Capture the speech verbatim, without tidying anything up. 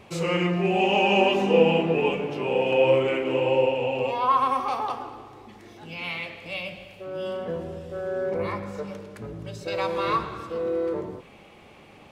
Servoso buongiorno. Niente. Grazie, messer Ammazzo.